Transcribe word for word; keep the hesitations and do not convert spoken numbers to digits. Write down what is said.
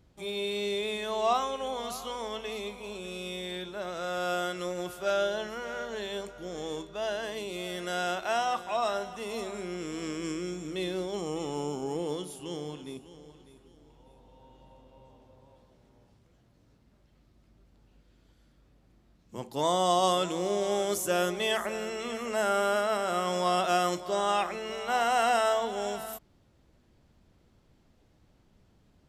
ورسله لا نفرق بين أحد من رسله وقالوا سمعنا وأطعنا